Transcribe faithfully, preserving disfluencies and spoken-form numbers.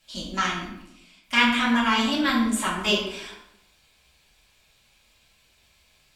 เห็นมันการทำอะไรให้มันสำเร็จ